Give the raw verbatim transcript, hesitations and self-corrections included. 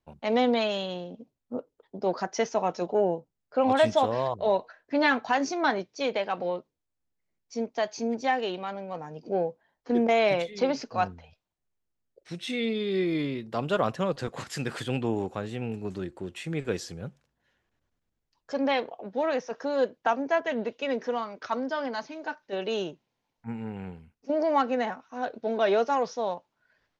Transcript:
엠엠에이도 같이 했어가지고 그런 아, 걸 해서 진짜? 어 그냥 관심만 있지 내가 뭐 진짜 진지하게 임하는 건 아니고 근데 근데 굳이, 재밌을 것 같아. 음, 굳이 남자로 안 태어나도 될 것 같은데, 그 정도 관심도 있고 취미가 있으면? 근데 모르겠어. 그 남자들이 느끼는 그런 감정이나 생각들이 음, 음. 궁금하긴 해. 아, 뭔가 여자로서